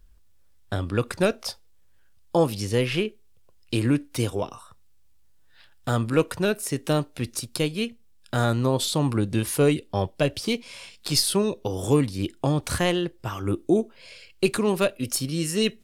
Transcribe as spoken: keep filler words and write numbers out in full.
un bloc-notes, envisager et le terroir. Un bloc-notes, c'est un petit cahier, un ensemble de feuilles en papier qui sont reliées entre elles par le haut et que l'on va utiliser